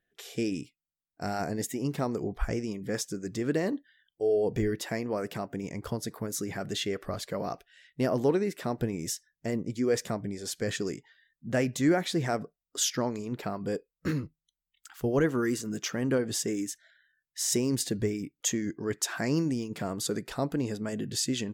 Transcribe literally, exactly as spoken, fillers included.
key. Uh, and it's the income that will pay the investor the dividend or be retained by the company and consequently have the share price go up. Now, a lot of these companies, and U S companies especially, they do actually have strong income, but for whatever reason, the trend overseas seems to be to retain the income. So the company has made a decision